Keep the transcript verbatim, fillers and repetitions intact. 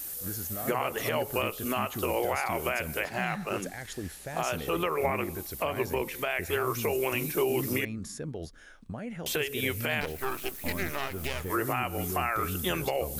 This is not God help us not to allow that to happen. It's actually fascinating. Uh, so there are a lot of other books back there, soul winning tools. Symbols might help say to you pastors, if you do not get revival fires in bulk,